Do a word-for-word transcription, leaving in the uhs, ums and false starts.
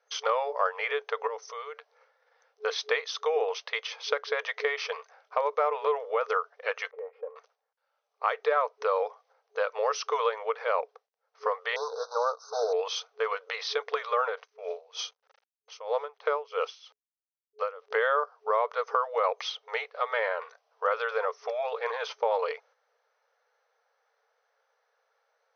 Snow are needed to grow food. The state schools teach sex education. How about a little weather education? I doubt, though, that more schooling would help. From being ignorant fools, they would be simply learned fools. Solomon tells us, "Let a bear robbed of her whelps meet a man, rather than a fool in his folly."